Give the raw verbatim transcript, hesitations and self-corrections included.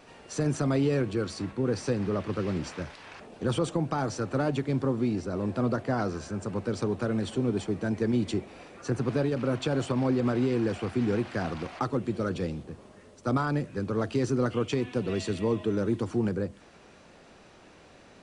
senza mai ergersi, pur essendo la protagonista. E la sua scomparsa, tragica e improvvisa, lontano da casa, senza poter salutare nessuno dei suoi tanti amici, senza poter riabbracciare sua moglie Mariella e suo figlio Riccardo, ha colpito la gente. Stamane, dentro la chiesa della Crocetta, dove si è svolto il rito funebre,